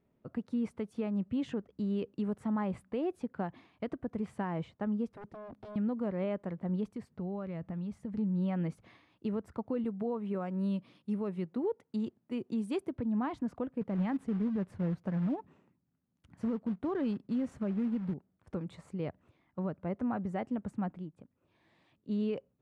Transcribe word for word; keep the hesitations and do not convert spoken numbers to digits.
какие статьи они пишут, и, и вот сама эстетика, это потрясающе. Там есть вот немного ретро, там есть история, там есть современность. И вот с какой любовью они его ведут. И, ты, и здесь ты понимаешь, насколько итальянцы любят свою страну, свою культуру и свою еду в том числе. Вот, поэтому обязательно посмотрите. И